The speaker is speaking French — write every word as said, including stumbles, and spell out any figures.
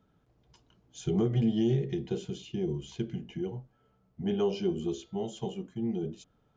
Ce mobilier est associé aux sépultures, mélangé aux ossements sans aucune distinction.